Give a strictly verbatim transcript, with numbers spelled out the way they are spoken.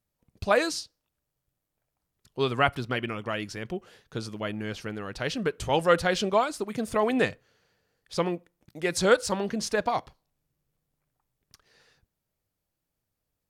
players, although the Raptors maybe not a great example because of the way Nurse ran their rotation, but twelve rotation guys that we can throw in there. If someone gets hurt, someone can step up.